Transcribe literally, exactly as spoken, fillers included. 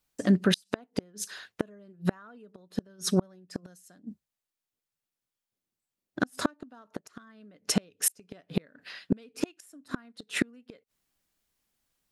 and perspectives that are invaluable to those willing to listen. Let's talk about the time it takes to get here. It may take some time to truly get